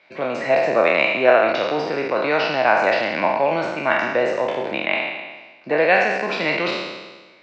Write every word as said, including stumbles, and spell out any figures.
v Hercegovine je čo pustili pod još nerazjašnjenim okolnostima i bez otpuknine. Delegacija Skupštine Turske